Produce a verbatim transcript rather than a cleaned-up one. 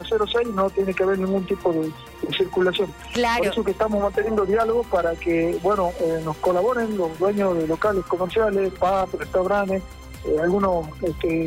cero seis no tiene que haber ningún tipo de, de circulación. Claro. Por eso que estamos manteniendo diálogo para que, bueno, eh, nos colaboren los dueños de locales comerciales, pubs, restaurantes, eh, algunos... Este,